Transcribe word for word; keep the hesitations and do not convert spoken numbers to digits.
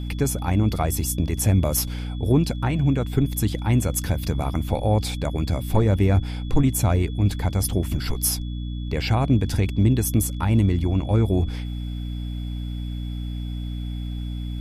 des einunddreißigsten Dezembers. Rund hundertfünfzig Einsatzkräfte waren vor Ort, darunter Feuerwehr, Polizei und Katastrophenschutz. Der Schaden beträgt mindestens eine Million Euro.